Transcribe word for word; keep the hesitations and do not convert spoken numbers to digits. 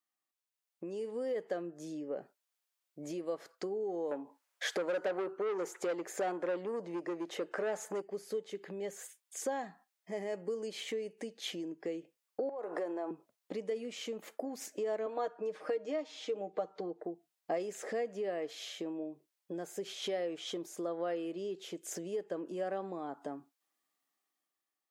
Не в этом диво. Диво в том, что в ротовой полости Александра Людвиговича красный кусочек мясца был еще и тычинкой, органом, придающим вкус и аромат не входящему потоку, а исходящему, насыщающим слова и речи цветом и ароматом.